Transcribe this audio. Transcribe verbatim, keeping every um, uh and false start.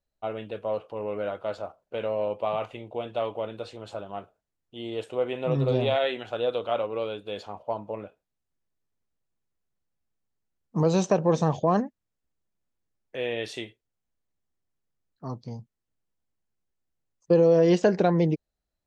pagar veinte pavos por volver a casa, pero pagar cincuenta o cuarenta sí que me sale mal. Y estuve viendo el otro Ya. día y me salía todo caro, bro, desde San Juan, ponle. ¿Vas a estar por San Juan? Eh, sí, Ok. Pero ahí está el tram veinticuatro.